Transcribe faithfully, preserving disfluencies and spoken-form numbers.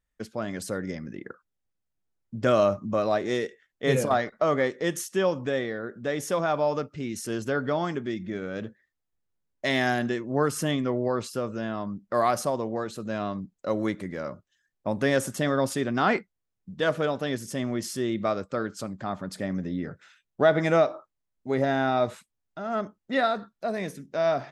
is playing his third game of the year. Duh. But like it, it's yeah. like, okay, it's still there. They still have all the pieces. They're going to be good. And we're seeing the worst of them, or I saw the worst of them a week ago. Don't think that's the team we're going to see tonight. Definitely don't think it's the team we see by the third Sun Conference game of the year. Wrapping it up, we have, um, yeah, I think it's, uh,